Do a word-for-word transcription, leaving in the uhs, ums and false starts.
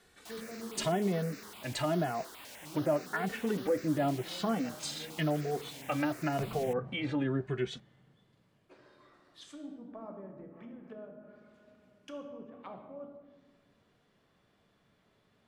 time in and time out without actually breaking down the science in almost a mathematical or easily reproducible. Sfântul Pavel, de pildă, totuși a fost